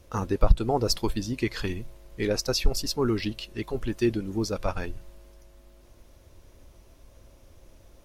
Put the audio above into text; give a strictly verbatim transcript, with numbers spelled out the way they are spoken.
Un département d'astrophysique est créé, et la station sismologique est complétée de nouveaux appareils.